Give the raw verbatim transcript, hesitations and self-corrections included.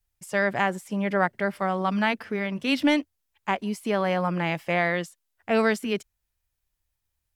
I serve as a Senior Director for Alumni Career Engagement at U C L A Alumni Affairs. I oversee a